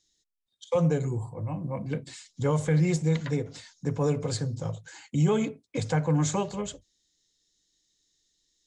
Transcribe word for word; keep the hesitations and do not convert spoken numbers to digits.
Son de lujo, ¿no? Yo feliz de, de, de poder presentar. Y hoy está con nosotros